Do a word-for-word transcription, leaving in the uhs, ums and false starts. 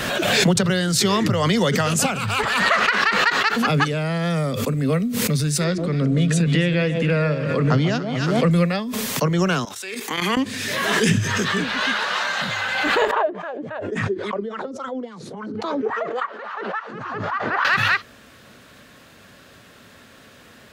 Mucha prevención, pero amigo, hay que avanzar. Había hormigón, no sé si sabes, cuando el mixer llega y tira hormigón. ¿Había? ¿Había? ¿Hormigonado? Hormigonado. Sí. Uh-huh. Hormigonado será un asunto.